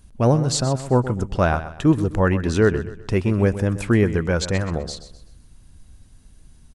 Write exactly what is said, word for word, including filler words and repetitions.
While on the South Fork of the Platte, two of the party deserted, taking with them three of their best animals.